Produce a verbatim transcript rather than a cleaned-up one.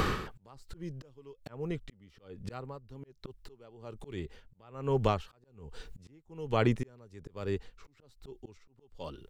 বাস্তুবিদ্যা হলো এমন একটি বিষয় যার মাধ্যমে তথ্য ব্যবহার করে বানানো বা সাজানো যে কোনো বাড়িতে আনা যেতে পারে সুস্বাস্থ্য ও শুভ ফল।